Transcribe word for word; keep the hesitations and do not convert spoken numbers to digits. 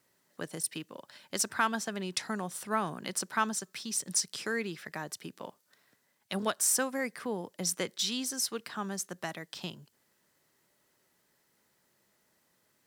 with his people. It's a promise of an eternal throne. It's a promise of peace and security for God's people. And what's so very cool is that Jesus would come as the better king.